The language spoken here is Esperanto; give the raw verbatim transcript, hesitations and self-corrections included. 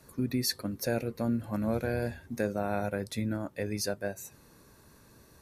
Ludis koncerton honore de la reĝino Elizabeth.